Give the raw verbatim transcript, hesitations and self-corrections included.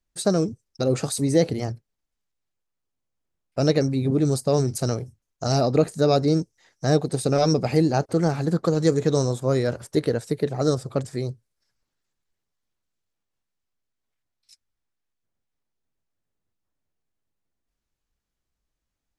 في ثانوي، ده لو شخص بيذاكر يعني. فانا كان بيجيبوا لي مستوى من ثانوي. انا ادركت ده بعدين. انا كنت في ثانويه عامه بحل، قعدت اقول انا حليت القطعه دي قبل كده وانا صغير، افتكر افتكر لحد ما فكرت فيه.